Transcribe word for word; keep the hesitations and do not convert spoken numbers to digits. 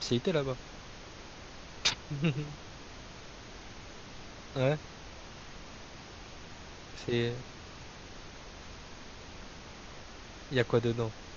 spécialité là-bas. Ouais, c'est... Il y a quoi dedans?